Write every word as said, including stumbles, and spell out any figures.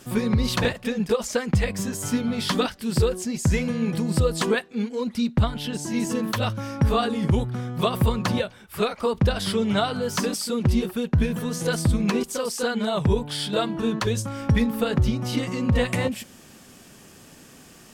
Will mich battlen, doch sein Text ist ziemlich schwach. Du sollst nicht singen, du sollst rappen und die Punches, sie sind flach. Quali Hook war von dir, frag ob das schon alles ist. Und dir wird bewusst, dass du nichts außer einer Hook-Schlampe bist. Bin verdient hier in der End.